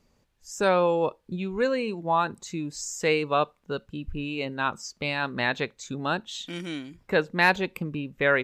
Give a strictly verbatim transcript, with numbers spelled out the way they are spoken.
So you really want to save up the P P and not spam magic too much, because mm-hmm. magic can be very